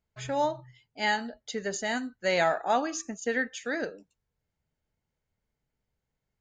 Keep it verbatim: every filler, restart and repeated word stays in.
and to this end they are always considered true.